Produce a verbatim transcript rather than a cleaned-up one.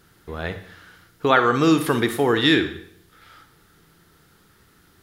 who I removed from before you.